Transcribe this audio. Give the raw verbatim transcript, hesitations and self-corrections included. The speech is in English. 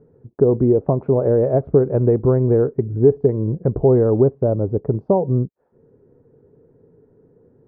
go be a functional area expert, and they bring their existing employer with them as a consultant,